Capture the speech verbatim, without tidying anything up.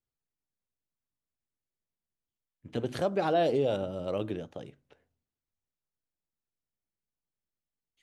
انت بتخبي عليا ايه يا راجل يا طيب؟